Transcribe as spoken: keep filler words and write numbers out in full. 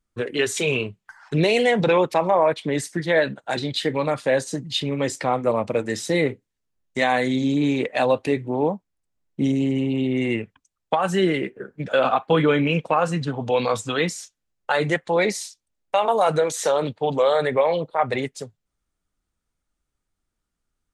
E assim, nem lembrou, tava ótimo isso, porque a gente chegou na festa, tinha uma escada lá pra descer, e aí ela pegou e quase eh, apoiou em mim, quase derrubou nós dois. Aí depois tava lá dançando, pulando, igual um cabrito.